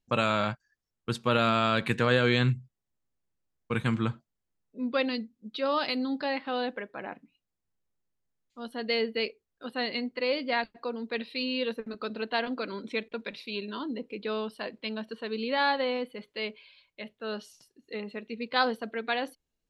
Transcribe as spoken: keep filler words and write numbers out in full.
para, pues para que te vaya bien, por ejemplo? Bueno, yo eh, nunca he dejado de prepararme. O sea, desde, o sea, entré ya con un perfil, o sea, me contrataron con un cierto perfil, ¿no? De que yo, o sea, tengo estas habilidades, este, estos eh, certificados, esta preparación.